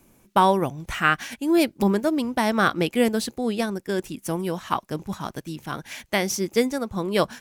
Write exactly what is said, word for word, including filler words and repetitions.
包容他，因为我们都明白嘛，每个人都是不一样的个体，总有好跟不好的地方，但是真正的朋友